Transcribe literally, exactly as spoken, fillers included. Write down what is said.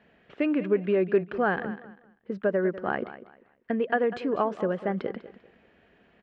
"Think it would be a good plan," his brother replied, and the other two also assented.